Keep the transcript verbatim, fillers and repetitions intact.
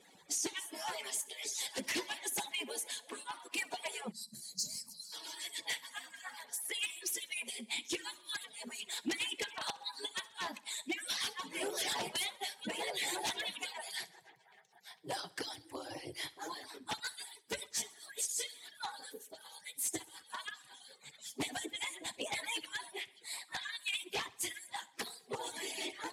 The kindness of me was broken by you. Seems to me that you wanted me, make a whole life. New life, knock on wood. All the rejoicing, all the falling stars. Never let me anyone. I ain't got to knock on wood.